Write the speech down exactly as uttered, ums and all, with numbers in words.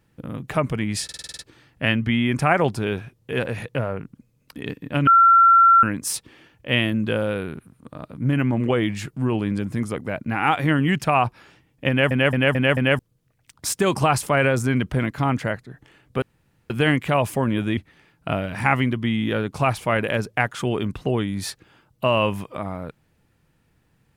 uh, companies and be entitled to uh, uh, insurance and uh, uh, minimum wage rulings and things like that. Now, out here in Utah, and every, and every, and every, and every, and every still classified as an independent contractor, but there in California, the uh, having to be uh, classified as actual employees of uh,